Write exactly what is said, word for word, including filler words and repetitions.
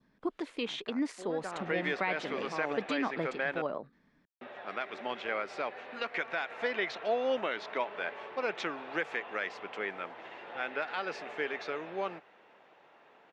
Put the fish in the sauce to warm gradually, but do not let it boil. And that was Monjo herself. Look at that, Felix almost got there. What a terrific race between them. And uh, Allyson Felix are one...